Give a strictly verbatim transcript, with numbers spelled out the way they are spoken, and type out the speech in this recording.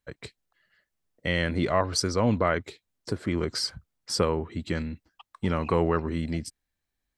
bike, and he offers his own bike to Felix so he can, you know, go wherever he needs.